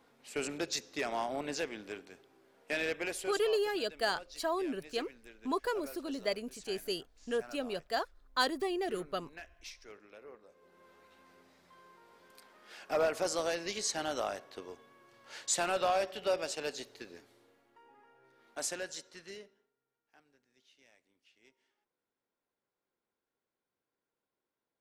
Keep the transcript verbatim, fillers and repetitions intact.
Sözümdə ciddiyəm, o necə bildirdi? Purulia యొక్క ఛౌ నృత్యం ముఖ ముసుగులు ధరించి చేసే నృత్యం యొక్క అరుదైన రూపం. Əvvəlfəz ağa dedi ki, sənə də aiddir bu. Sənə də aiddir da məsələ ciddidir. Məsələ ciddidir. Həm də dedi ki, yəqin ki,